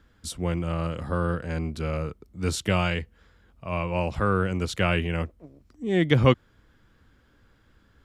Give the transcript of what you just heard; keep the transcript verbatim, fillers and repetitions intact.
when uh, her and uh, this guy, uh, well, her and this guy, you know, you get hooked.